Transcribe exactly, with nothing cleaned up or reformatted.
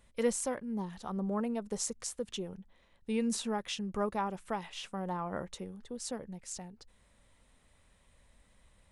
It is certain that, on the morning of the sixth of June, the insurrection broke out afresh for an hour or two, to a certain extent.